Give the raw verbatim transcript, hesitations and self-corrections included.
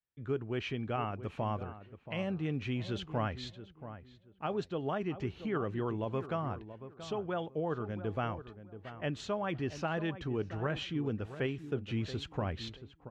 good wish in God the Father and in Jesus Christ. I was delighted to hear of your love of God, so well ordered and devout, and so I decided to address you in the faith of Jesus Christ.